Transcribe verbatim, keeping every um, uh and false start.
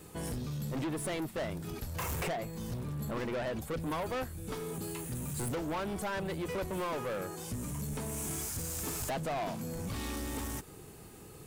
and do the same thing. Okay, and we're going to go ahead and flip them over. This is the one time that you flip them over. That's all.